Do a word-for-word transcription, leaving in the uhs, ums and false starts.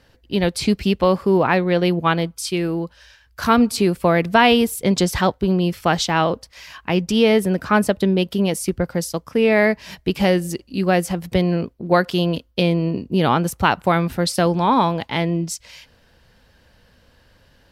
you know, two people who I really wanted to come to for advice and just helping me flesh out ideas and the concept and making it super crystal clear, because you guys have been working in, you know, on this platform for so long. And